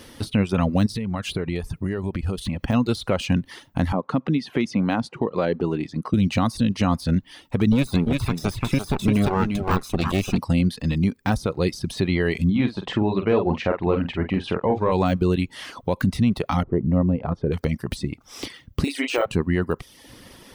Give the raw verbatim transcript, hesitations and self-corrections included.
Listeners, that on Wednesday, March thirtieth, Reorg will be hosting a panel discussion on how companies facing mass tort liabilities, including Johnson and Johnson, have been using the Texas two-step maneuver to work litigation claims in a new asset-light subsidiary and use the tools available in Chapter eleven to reduce their overall liability while continuing to operate normally outside of bankruptcy. Please reach out to a Reorg rep.